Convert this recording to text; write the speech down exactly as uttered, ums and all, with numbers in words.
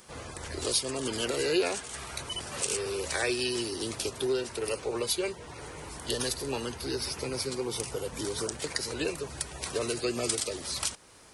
En la zona minera de allá eh, hay inquietud entre la población y en estos momentos ya se están haciendo los operativos. Ahorita que saliendo ya les doy más detalles.